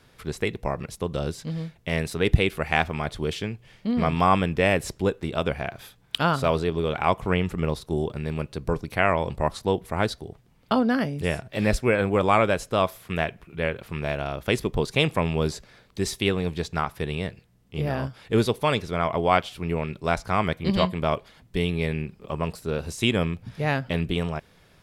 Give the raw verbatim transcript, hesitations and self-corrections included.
for the State Department, still does. Mm-hmm. And so they paid for half of my tuition. Mm. My mom and dad split the other half. Ah. So I was able to go to Al Kareem for middle school and then went to Berkeley Carroll and Park Slope for high school. Oh, nice. Yeah. And that's where and where a lot of that stuff from that, that from that uh, Facebook post came from, was this feeling of just not fitting in. You yeah. know, it was so funny because when I, I watched when you were on Last Comic and you were mm-hmm. talking about being in amongst the Hasidim yeah. and being like,